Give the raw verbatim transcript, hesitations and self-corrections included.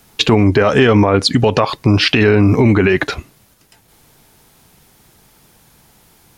Richtung der ehemals überdachten Stelen umgelegt.